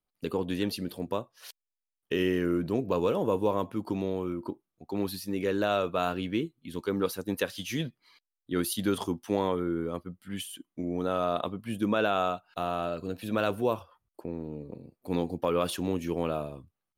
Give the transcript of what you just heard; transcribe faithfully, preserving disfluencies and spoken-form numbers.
D'accord, deuxième si je me trompe pas. Et euh, donc, bah voilà, on va voir un peu comment, euh, co- comment ce Sénégal-là va arriver. Ils ont quand même leur certaines certitudes. Il y a aussi d'autres points euh, un peu plus où on a un peu plus de mal à, à qu'on a plus de mal à voir, qu'on, qu'on, en- qu'on parlera sûrement durant la,